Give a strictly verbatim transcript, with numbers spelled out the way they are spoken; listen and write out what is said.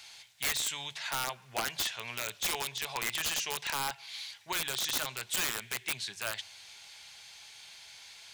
耶稣他完成了救恩之后，也就是说他为了世上的罪人被钉死在